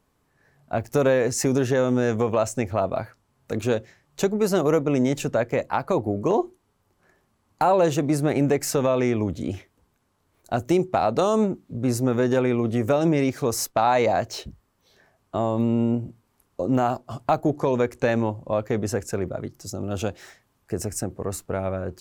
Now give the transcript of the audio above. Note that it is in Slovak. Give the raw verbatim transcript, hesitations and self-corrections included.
a ktoré si udržiavame vo vlastných hlavách. Takže čo by sme urobili niečo také ako Google, ale že by sme indexovali ľudí. A tým pádom by sme vedeli ľudí veľmi rýchlo spájať um, na akúkoľvek tému, o akej by sa chceli baviť. To znamená, že keď sa chcem porozprávať